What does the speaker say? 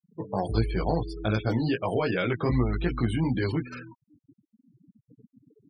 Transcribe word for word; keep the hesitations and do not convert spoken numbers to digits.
en référence à la famille royale, comme quelques-unes des rues